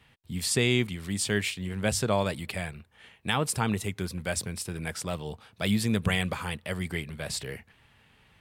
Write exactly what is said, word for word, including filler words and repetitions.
You've saved, you've researched, and you've invested all that you can. Now it's time to take those investments to the next level by using the brand behind every great investor.